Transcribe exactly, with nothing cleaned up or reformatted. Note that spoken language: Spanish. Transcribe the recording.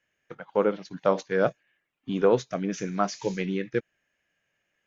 que mejores resultados te da. Y dos, también es el más conveniente